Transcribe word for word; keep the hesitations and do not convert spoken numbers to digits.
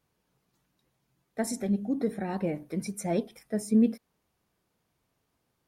Das ist eine gute Frage, denn sie zeigt, dass Sie mit